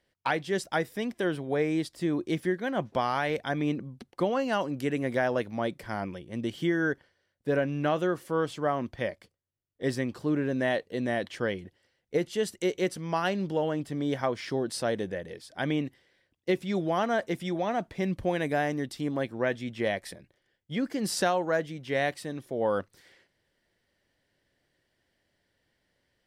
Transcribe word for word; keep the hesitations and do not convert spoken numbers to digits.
I just, I think there's ways to, if you're going to buy, I mean, going out and getting a guy like Mike Conley and to hear that another first round pick is included in that, in that trade, it's just, it, it's mind blowing to me how short-sighted that is. I mean, if you want to, if you want to pinpoint a guy on your team like Reggie Jackson, you can sell Reggie Jackson for